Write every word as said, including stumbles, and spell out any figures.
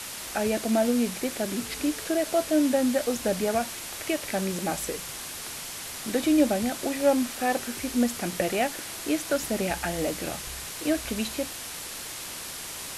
A ja pomaluję dwie tabliczki, które potem będę ozdabiała kwiatkami z masy. Do cieniowania używam farb firmy Stamperia. Jest to seria Allegro. I oczywiście